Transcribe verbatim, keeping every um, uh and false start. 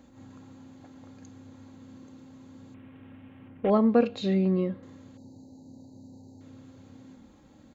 lamborghini